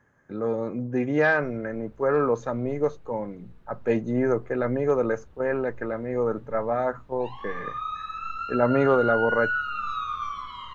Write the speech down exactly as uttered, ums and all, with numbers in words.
Lo dirían en mi pueblo los amigos con apellido, que el amigo de la escuela, que el amigo del trabajo, que el amigo de la borrachera.